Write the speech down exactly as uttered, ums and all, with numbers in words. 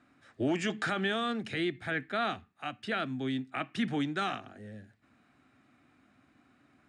오죽하면 개입할까? 앞이 안 보인 앞이 보인다. 예.